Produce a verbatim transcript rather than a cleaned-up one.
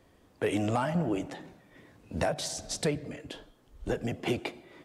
But in line with that statement, let me pick